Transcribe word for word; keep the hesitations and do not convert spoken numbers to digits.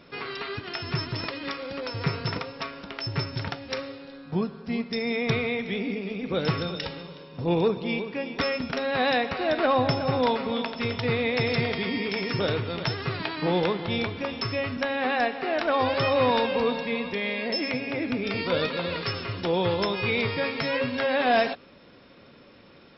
बुद्धिदेवी वरम भोगी कंगणकरो बुद्धिदेवी वरम भोगी कंगणकरो बुद्धिदेवी वरम भोगी कंगण